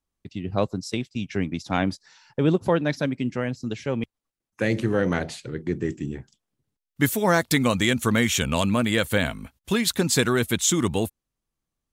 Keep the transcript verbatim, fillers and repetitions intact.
you health and safety during these times. And we look forward next time you can join us on the show. Thank you very much. Have a good day to you. Before acting on the information on Money F M, please consider if it's suitable